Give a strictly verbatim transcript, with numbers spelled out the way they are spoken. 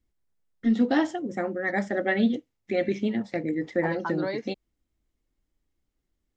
en su casa, porque se ha comprado una casa en La Planilla, tiene piscina, o sea que yo este verano tengo Alejandro es piscina.